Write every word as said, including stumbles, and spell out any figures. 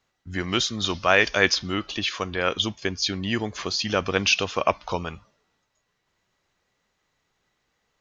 Wir müssen so bald als möglich von der Subventionierung fossiler Brennstoffe abkommen.